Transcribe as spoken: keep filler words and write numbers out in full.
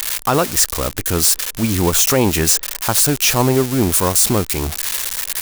I like this club because we who are strangers have so charming a room for our smoking.